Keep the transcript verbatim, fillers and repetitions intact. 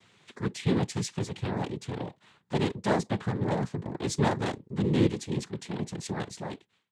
gratuitous physicality to it, but it does become laughable. It's not that the nudity is gratuitous, so it's like